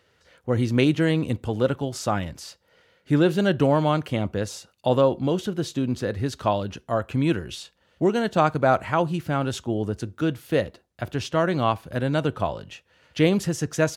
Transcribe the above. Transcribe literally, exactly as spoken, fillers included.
where he's majoring in political science. He lives in a dorm on campus, although most of the students at his college are commuters. We're going to talk about how he found a school that's a good fit after starting off at another college. James has successfully